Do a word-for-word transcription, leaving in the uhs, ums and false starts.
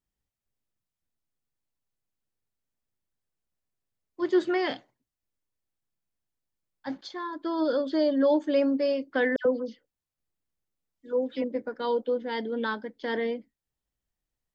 कुछ उसमें। अच्छा, तो उसे लो फ्लेम पे कर लो। लो फ्लेम पे पकाओ तो शायद वो ना कच्चा रहे।